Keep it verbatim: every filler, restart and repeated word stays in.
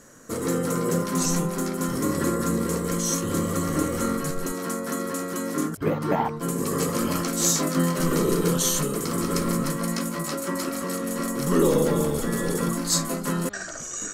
Blood.